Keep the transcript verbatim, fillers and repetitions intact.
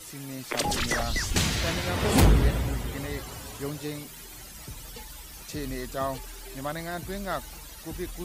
စီမင်းရှာဖွေနေတာတန်နိုင်ငံပုံစံရဲ့ဒီနေ့ရုံးချင်းအခြေအနေအကြောင်းမြန်မာနိုင်ငံအတွင်းကကိုဗစ်